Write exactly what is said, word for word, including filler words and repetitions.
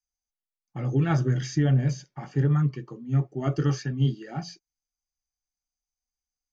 Algunas versiones afirman que comió cuatro semillas